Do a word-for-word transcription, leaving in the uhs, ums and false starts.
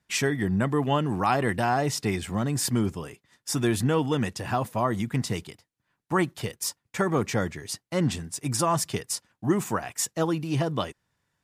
sure your number one ride or die stays running smoothly, so there's no limit to how far you can take it. Brake kits, turbochargers, engines, exhaust kits, roof racks, L E D headlights.